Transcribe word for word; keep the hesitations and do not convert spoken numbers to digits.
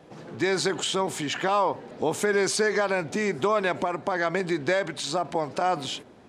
de execução fiscal, oferecer garantia idônea para o pagamento de débitos apontados